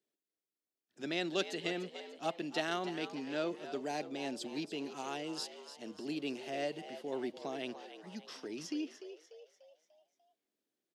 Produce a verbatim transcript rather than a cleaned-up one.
The man looked at him up and down, making note of the ragman's weeping eyes and bleeding head before replying, "Are you crazy?"